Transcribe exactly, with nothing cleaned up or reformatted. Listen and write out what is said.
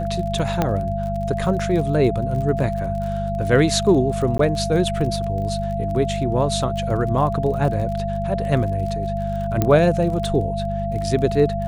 to Haran, the country of Laban and Rebekah, the very school from whence those principles, in which he was such a remarkable adept, had emanated, and where they were taught, exhibited,